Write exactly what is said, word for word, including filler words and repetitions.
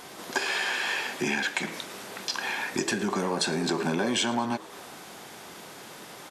Իհարկե, եթե դուք կարողացար ինձ օգնել այն ժամանակ,